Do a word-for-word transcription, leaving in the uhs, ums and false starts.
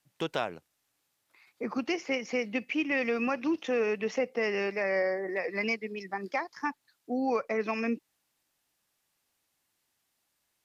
totale. Écoutez, c'est, c'est depuis le, le mois d'août de cette euh, la, l'année deux mille vingt-quatre où elles ont même